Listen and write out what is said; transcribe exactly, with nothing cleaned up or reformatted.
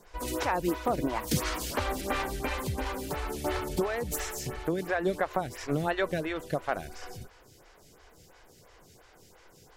Califòrnia. Tu ets, tu ets allò que fas, no allò que dius que faràs.